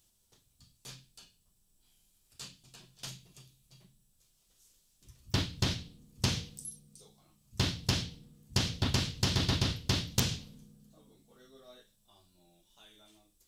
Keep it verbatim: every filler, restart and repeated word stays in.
どうかな。多分これぐらいあの灰がなって